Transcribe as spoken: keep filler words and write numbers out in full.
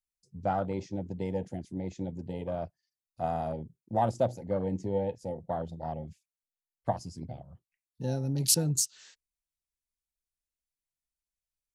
validation of the data, transformation of the data, uh, a lot of steps that go into it. So it requires a lot of processing power. Yeah, that makes sense.